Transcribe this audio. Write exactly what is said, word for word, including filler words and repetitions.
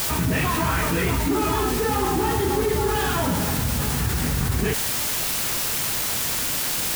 Next try, please.